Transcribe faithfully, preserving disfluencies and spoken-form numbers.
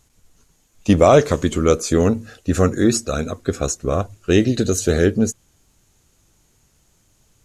Die Wahlkapitulation, die von Östein abgefasst war, regelte das Verhältnis